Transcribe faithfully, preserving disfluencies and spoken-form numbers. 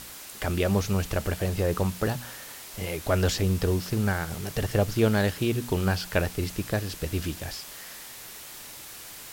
cambiamos nuestra preferencia de compra eh, cuando se introduce una, una tercera opción a elegir con unas características específicas.